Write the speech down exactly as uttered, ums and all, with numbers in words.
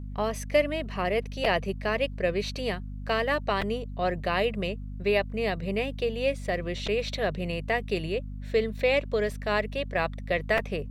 Oscar में भारत की आधिकारिक प्रविष्टियाँ काला पानी और गाइड में वे अपने अभिनय के लिए सर्वश्रेष्ठ अभिनेता के लिए फिल्मफेयर पुरस्कार के प्राप्तकर्ता थे।